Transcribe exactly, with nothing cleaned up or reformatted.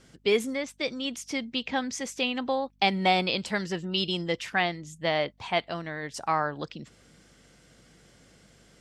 business that needs to become sustainable, and then in terms of meeting the trends that pet owners are looking for.